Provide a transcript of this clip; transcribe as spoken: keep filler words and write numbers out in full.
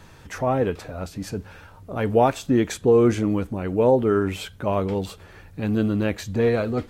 Tried a test. He said, I watched the explosion with my welder's goggles, and then the next day I looked